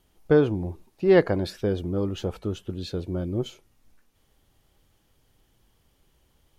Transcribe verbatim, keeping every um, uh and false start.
Πες μου, τι έκανες χθες με όλους αυτούς τους λυσσασμένους;